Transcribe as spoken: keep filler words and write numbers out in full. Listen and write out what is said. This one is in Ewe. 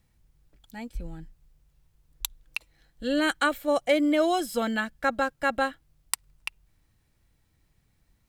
ninety-one. Lã afɔ enewo zɔna kabakaba.